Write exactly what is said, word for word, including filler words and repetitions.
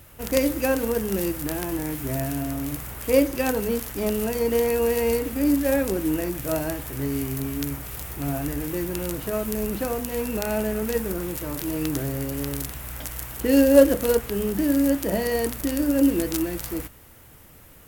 She's got a wooden leg down her gown. She's got a leaf-skin lady with grease her wooden leg twice a day. My little baby, little shortening, shortening, my little baby, little shortening bread. Two at the foot and two at the head, two in the middle makes six.